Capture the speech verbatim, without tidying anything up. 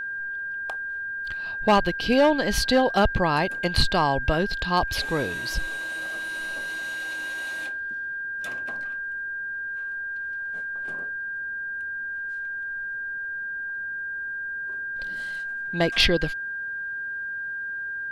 While the kiln is still upright, install both top screws. Make sure the